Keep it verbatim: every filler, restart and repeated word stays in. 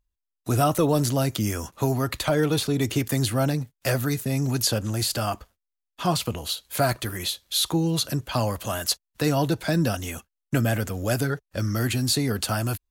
Without the ones like you, who work tirelessly to keep things running, everything would suddenly stop. Hospitals, factories, schools, and power plants, they all depend on you. No matter the weather, emergency, or time of